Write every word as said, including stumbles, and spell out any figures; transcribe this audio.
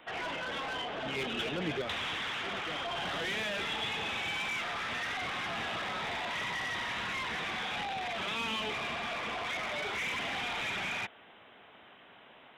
Yeah, yeah, let me go. There he is.